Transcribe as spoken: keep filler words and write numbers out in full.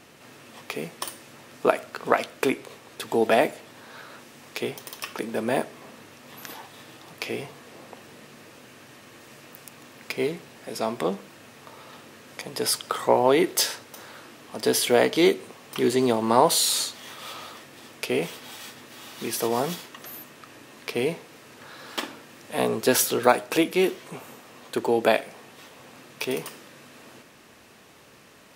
Okay, like right click to go back. Okay, click the map. Okay. Okay, example. You can just scroll it or just drag it using your mouse. Okay, this is the one. Okay, and just right click it to go back. Okay.